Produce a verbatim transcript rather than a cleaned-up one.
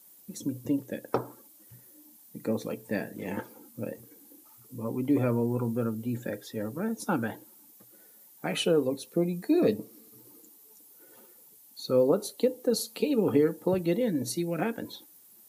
Makes me think that it goes like that, yeah. But but we do have a little bit of defects here, but it's not bad. Actually, it looks pretty good. So let's get this cable here, plug it in, and see what happens.